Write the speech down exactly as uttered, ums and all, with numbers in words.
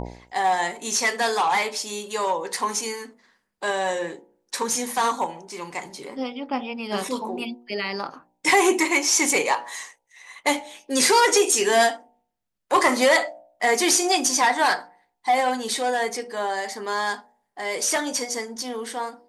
呃，以前的老 I P 又重新呃重新翻红，这种感觉对，就感觉你很的童年复古。回来了。对对，是这样。哎，你说的这几个，我感觉呃，就是《仙剑奇侠传》，还有你说的这个什么呃“香意沉沉烬如霜”，